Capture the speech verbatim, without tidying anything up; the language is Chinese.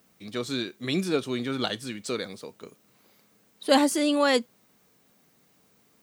就是名字的雏形就是来自于这两首歌。所以它是因为